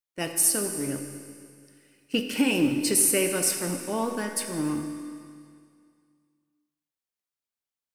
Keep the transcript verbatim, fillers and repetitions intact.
That's so real. He came to save us from all that's wrong.